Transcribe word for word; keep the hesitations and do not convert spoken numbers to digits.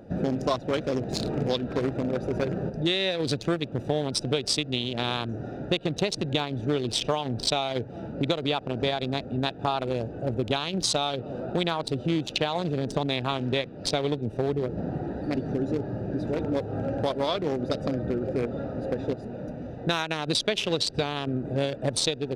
performance last week. They looked a lot improved from the rest of the season. Yeah, it was a terrific performance to beat Sydney. Um, their contested game's really strong, so you've got to be up and about in that in that part of the of the game. So we know it's a huge challenge and it's on their home deck. So we're looking forward to it. Matty Kreuzer this week, not quite right, or was that something to do with the specialist? No, no. The specialists um, uh, have said that the